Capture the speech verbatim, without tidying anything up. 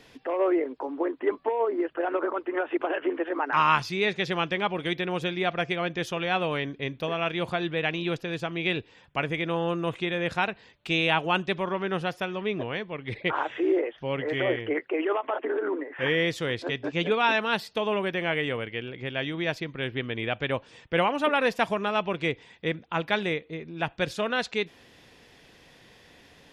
Todo bien, con buen tiempo y esperando que continúe así para el fin de semana. Así es, que se mantenga, porque hoy tenemos el día prácticamente soleado en, en toda La Rioja. El veranillo este de San Miguel parece que no nos quiere dejar, que aguante por lo menos hasta el domingo, ¿eh? Porque, así es, porque... Eso es, que, que llueva a partir del lunes. Eso es, que, que llueva además todo lo que tenga que llover, que, que la lluvia siempre es bienvenida. Pero, pero vamos a hablar de esta jornada porque, eh, alcalde, eh, las personas que...